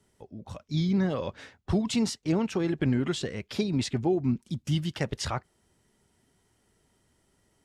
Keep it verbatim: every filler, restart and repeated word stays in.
og Ukraine og Putins eventuelle benyttelse af kemiske våben i de, vi kan betragte